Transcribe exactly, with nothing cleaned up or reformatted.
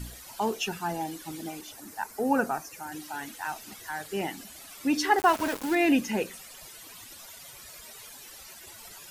ultra high-end combination that all of us try and find out in the Caribbean. We chat about what it really takes